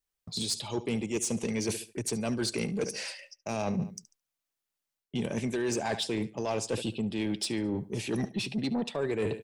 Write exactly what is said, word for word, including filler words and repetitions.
just hoping to get something as if it's a numbers game. But, um, you know, I think there is actually a lot of stuff you can do to, if you're, if you can be more targeted,